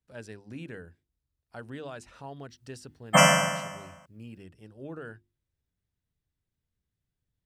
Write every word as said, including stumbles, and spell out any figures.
as a leader, I realized how much discipline is actually needed in order